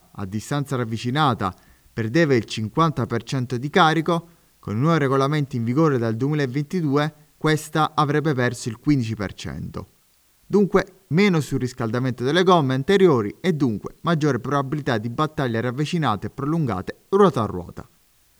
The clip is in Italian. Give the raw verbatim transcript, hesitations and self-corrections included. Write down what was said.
a distanza ravvicinata perdeva il cinquanta per cento di carico, con i nuovi regolamenti in vigore dal duemilaventidue questa avrebbe perso il quindici per cento. Dunque meno surriscaldamento delle gomme anteriori e dunque maggiore probabilità di battaglie ravvicinate e prolungate ruota a ruota.